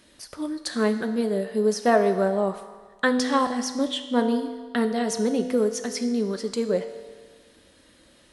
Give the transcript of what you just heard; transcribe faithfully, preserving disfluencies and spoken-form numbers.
Once upon a time a miller who was very well off, and had as much money and as many goods as he knew what to do with.